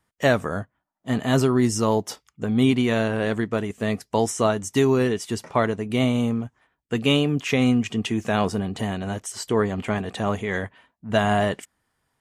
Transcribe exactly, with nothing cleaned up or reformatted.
ever. And as a result, the media, everybody thinks both sides do it. It's just part of the game. The game changed in two thousand ten, and that's the story I'm trying to tell here, that